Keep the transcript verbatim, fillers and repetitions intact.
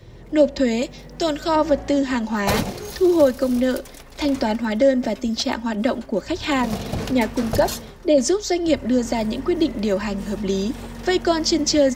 nộp thuế, tồn kho vật tư hàng hóa, thu hồi công nợ, thanh toán hóa đơn và tình trạng hoạt động của khách hàng, nhà cung cấp để giúp doanh nghiệp đưa ra những quyết định điều hành hợp lý. Vậy còn chần chờ